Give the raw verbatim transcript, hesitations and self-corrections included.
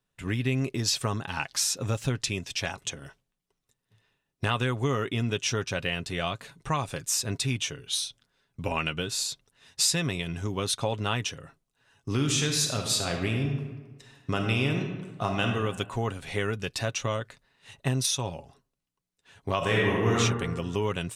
Reading is from Acts, the thirteenth chapter. Now there were in the church at Antioch prophets and teachers, Barnabas, Simeon, who was called Niger, Lucius of Cyrene, Manaen, a member of the court of Herod the Tetrarch, and Saul. While they were worshiping the Lord and